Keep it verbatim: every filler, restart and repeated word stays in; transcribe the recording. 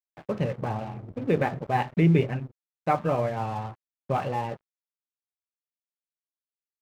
Có thể bảo là cái người bạn của bạn đi biển xong rồi, ờ, gọi là